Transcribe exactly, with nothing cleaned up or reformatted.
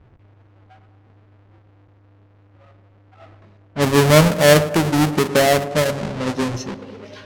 Everyone ought to be prepared for an emergency.